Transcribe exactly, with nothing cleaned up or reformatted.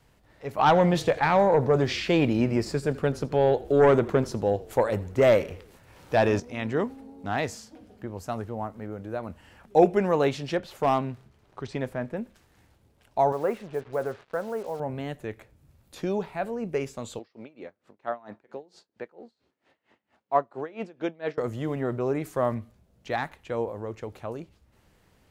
If I were Mister Auer or Brother Shady, the assistant principal or the principal, for a day, that is Andrew. Nice. People sound like people want maybe want to do that one. Open relationships from Christina Fenton. Are relationships, whether friendly or romantic, too heavily based on social media, from Caroline Pickles. Pickles. Are grades a good measure of you and your ability, from Jack, Joe Arocho Kelly?